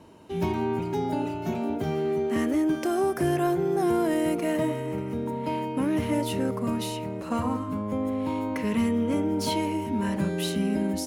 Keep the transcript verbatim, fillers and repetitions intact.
나는 또 그런 너에게 뭘 해주고 싶어. 그랬는지 말없이 웃어